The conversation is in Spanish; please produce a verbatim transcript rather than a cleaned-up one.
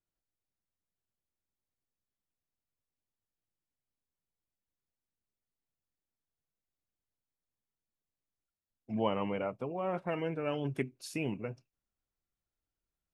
Bueno, mira, te voy a realmente dar un tip simple.